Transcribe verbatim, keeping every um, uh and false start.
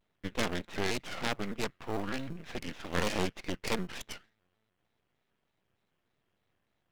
Solidarität haben wir Polen für die Freiheit gekämpft.